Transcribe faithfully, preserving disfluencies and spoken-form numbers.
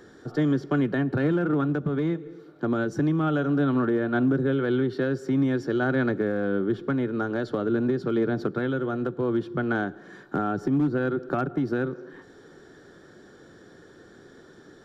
First time miss பண்ணிட்டேன். Trailer வந்தப்பவே நம்ம சினிமாவிலேருந்து நம்மளுடைய நண்பர்கள், வெல்விஷர்ஸ், சீனியர்ஸ் எல்லோரும் எனக்கு விஷ் பண்ணியிருந்தாங்க. ஸோ அதுலேருந்தே சொல்லிடுறேன். ஸோ ட்ரெய்லர் வந்தப்போ விஷ் பண்ண சிம்பு சார், கார்த்தி சார்,